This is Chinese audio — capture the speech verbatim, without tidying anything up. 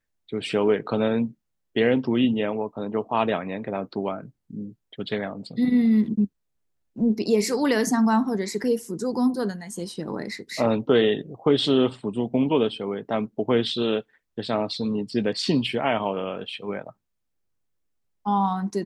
就学位，可能别人读一年，我可能就花两年给他读完，嗯，就这个样子。嗯嗯嗯，也是物流相关或者是可以辅助工作的那些学位，是不是？嗯，对，会是辅助工作的学位，但不会是就像是你自己的兴趣爱好的学位了。哦，对